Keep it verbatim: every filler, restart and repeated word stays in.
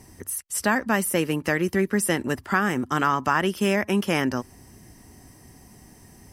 Start by saving thirty-three percent with Prime on all body care and candle.